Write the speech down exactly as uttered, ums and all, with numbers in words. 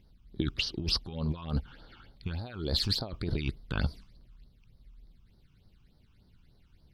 Yksi uskoon vaan, ja hälle se saapi riittää.